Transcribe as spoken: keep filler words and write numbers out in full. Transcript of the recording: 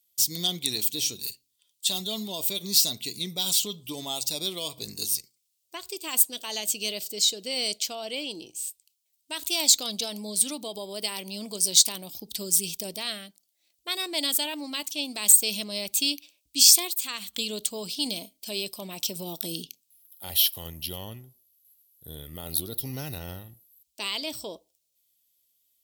تصمیمم گرفته شده. چندان موافق نیستم که این بحث رو دو مرتبه راه بندازیم. وقتی تصمیم غلطی گرفته شده چاره ای نیست. وقتی اشکان جان موضوع رو با بابا در میون گذاشتن و خوب توضیح دادن، منم به نظرم اومد که این بسته حمایتی بیشتر تحقیر و توهینه تا یک کمک واقعی. اشکان جان؟ منظورتون منم؟ بله خب.